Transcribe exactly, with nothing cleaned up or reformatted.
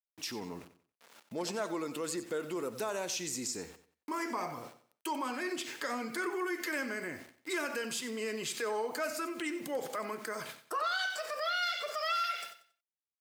niciunul. Moșneagul într-o zi perdu răbdarea și zise: Mai babă, tu mănânci ca în târgul lui Cremene. Ia dă-mi și mie niște ouă ca să-mi prind pofta măcar.